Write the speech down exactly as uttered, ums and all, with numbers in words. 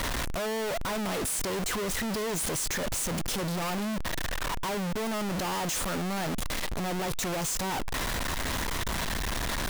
"Oh, I might stay two or three days this trip," said the kid, yawning. "I've been on the Dodge for a month, and I'd like to rest up."